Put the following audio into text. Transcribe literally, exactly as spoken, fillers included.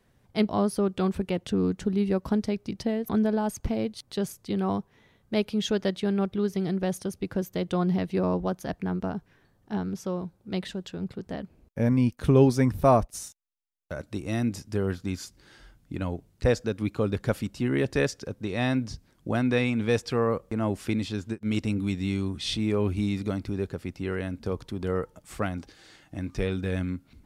And also don't forget to, to leave your contact details on the last page. Just, you know, making sure that you're not losing investors because they don't have your WhatsApp number. Um, so make sure to include that. Any closing thoughts? At the end, there's this, you know, test that we call the cafeteria test. At the end, when the investor, you know, finishes the meeting with you, she or he is going to the cafeteria and talk to their friend and tell them,